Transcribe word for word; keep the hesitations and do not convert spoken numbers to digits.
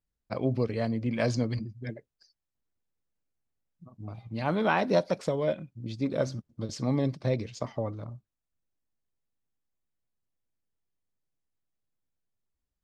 اوبر يعني دي الازمه بالنسبه لك؟ يا عم ما عادي، هات لك سواق، مش دي الازمه، بس المهم ان انت تهاجر، صح ولا؟